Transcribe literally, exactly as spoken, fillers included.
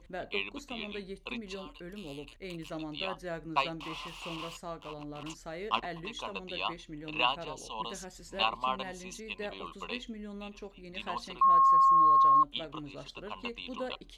və doqquz tam yeddi milyon ölüm olub. Eyni zamanda diaqnozdan beş il sonra sağ qalanların sayı əlli üç tam beş milyon nəfər olub. Mütəxəssislər iki min əllinci ildə otuz beş milyondan çox yeni xərçəng hadisəsinin olacağını proqnozlaşdırır ki, bu da iki